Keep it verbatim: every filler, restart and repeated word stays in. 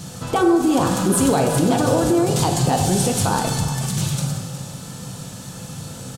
Download the app and see why it's never ordinary at Pet three sixty-five.